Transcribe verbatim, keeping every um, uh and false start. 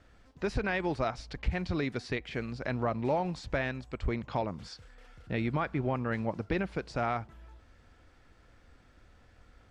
This enables us to cantilever sections and run long spans between columns. Now you might be wondering what the benefits are.